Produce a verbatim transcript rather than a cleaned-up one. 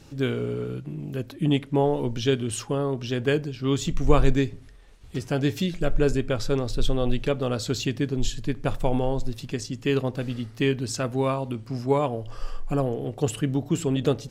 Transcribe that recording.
de, d'être uniquement objet de soins, objet d'aide. Je veux aussi pouvoir aider. Et c'est un défi, la place des personnes en situation de handicap dans la société, dans une société de performance, d'efficacité, de rentabilité, de savoir, de pouvoir. On, voilà, on, on construit beaucoup son identité